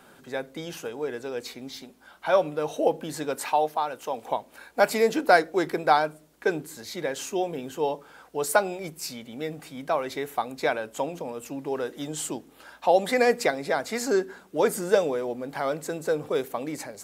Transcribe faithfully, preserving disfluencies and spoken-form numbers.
比较低水位的这个情形，还有我们的货币是个超发的状况。那今天就在为跟大家更仔细来说明说，我上一集里面提到了一些房价的种种的诸多的因素。好，我们先来讲一下，其实我一直认为我们台湾真正会房地产